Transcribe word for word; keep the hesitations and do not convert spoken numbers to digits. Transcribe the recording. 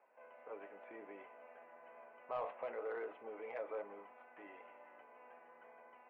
As you can see, the mouse pointer there is moving as I move the